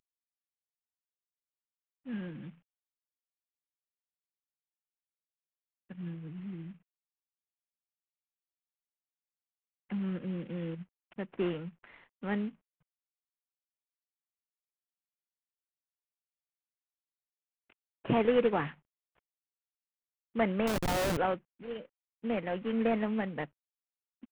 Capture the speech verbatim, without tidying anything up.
อืม อืม อืม ๆ ๆ ก็จริง มัน Carry ดีกว่า เหมือนเมจ เรา เรายิ่ง เมจเรายิ่งเล่นแล้วมันแบบ